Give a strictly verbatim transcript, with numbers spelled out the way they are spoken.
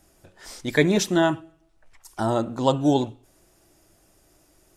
И, конечно, глагол